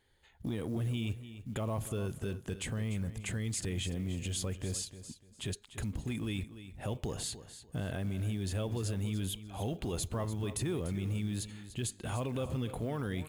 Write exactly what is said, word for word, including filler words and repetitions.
you know, when he got off the, the, the train at the train station, I mean, just like this, just completely helpless. Uh, I mean, he was helpless and he was hopeless probably too. I mean, he was just huddled up in the corner. He